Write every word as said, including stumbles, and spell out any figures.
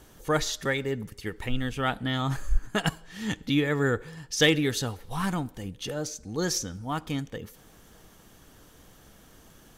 frustrated with your painters right now? Do you ever say to yourself, why don't they just listen? Why can't they